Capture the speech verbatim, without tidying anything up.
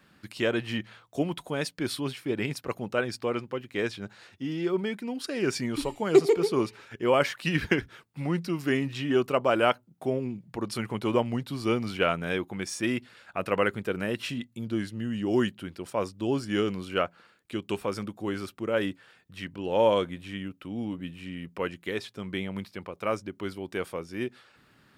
que era de como tu conhece pessoas diferentes pra contarem histórias no podcast, né? E eu meio que não sei, assim, eu só conheço as pessoas. Eu acho que muito vem de eu trabalhar com produção de conteúdo há muitos anos já, né? Eu comecei a trabalhar com internet em dois mil e oito, então faz doze anos já que eu tô fazendo coisas por aí, de blog, de YouTube, de podcast também há muito tempo atrás, depois voltei a fazer.